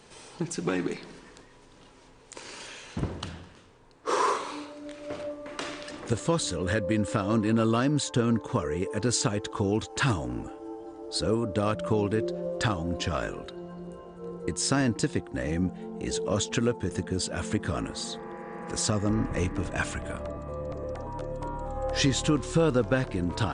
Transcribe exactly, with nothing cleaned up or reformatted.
It's a baby. The fossil had been found in a limestone quarry at a site called Taung, so Dart called it Taung Child. Its scientific name is Australopithecus africanus, the southern ape of Africa. She stood further back in time.